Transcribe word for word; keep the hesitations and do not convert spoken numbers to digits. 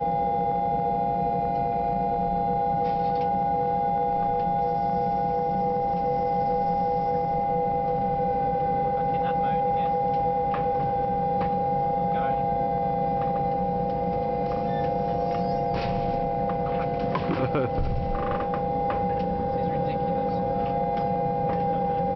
This is ridiculous.